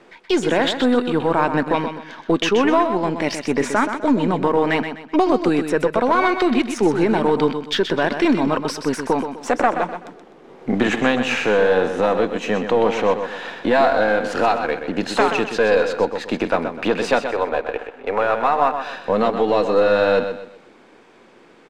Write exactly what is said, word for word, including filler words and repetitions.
І зрештою його радником. Очолював волонтерський десант у Міноборони. Балотується до парламенту від «Слуги народу». Четвертий номер у списку. Все правда? Більш-менш за виключенням того, що я е, з Гагри, і від Сочі це скільки, скільки там, п'ятдесят кілометрів. І моя мама, вона була... Е,